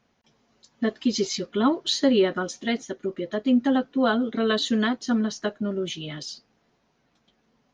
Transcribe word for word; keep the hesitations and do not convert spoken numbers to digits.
L'adquisició clau seria dels drets de propietat intel·lectual relacionats amb les tecnologies.